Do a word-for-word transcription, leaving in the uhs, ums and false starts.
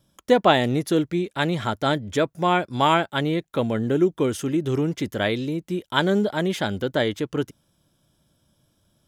उक्त्या पांयांनी चलपी आनी हातांत जपमाळ माळ आनी एक कमंडलू कळसुली धरून चित्रायिल्ली ती आनंद आनी शांततायेचें प्रतीक.